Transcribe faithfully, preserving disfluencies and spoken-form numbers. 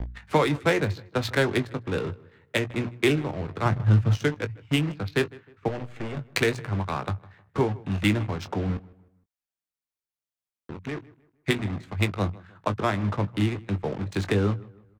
For i fredags, der skrev Ekstra Bladet, at en elleve-årig dreng havde forsøgt at hænge sig selv foran flere klassekammerater på Lindehøjskolen. Det blev heldigvis forhindret, og drengen kom ikke alvorligt til skade.